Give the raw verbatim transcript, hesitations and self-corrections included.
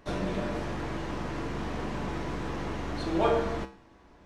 So what